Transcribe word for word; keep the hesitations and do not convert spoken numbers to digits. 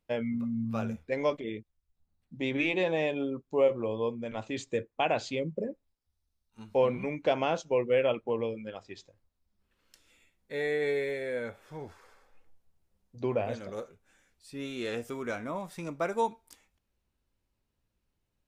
Em, Vale. tengo aquí vivir en el pueblo donde naciste para siempre o Ujú. nunca más volver al pueblo donde naciste. Eh, uf, Dura bueno, esta. lo- sí, es dura, ¿no? Sin embargo,